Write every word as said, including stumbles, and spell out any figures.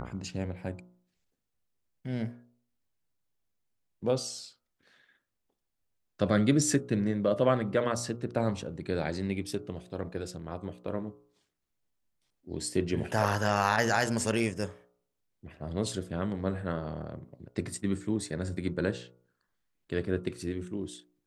محدش هيعمل حاجة. امم. بس. طب هنجيب الست منين بقى؟ طبعا الجامعة الست بتاعها مش قد كده، عايزين نجيب ست محترم كده، سماعات محترمة وستيج انت محترم. ده عايز عايز مصاريف ده. ما احنا هنصرف يا عم، امال احنا التيكتس دي بفلوس، يعني الناس هتيجي ببلاش؟ كده كده التيكتس دي بفلوس.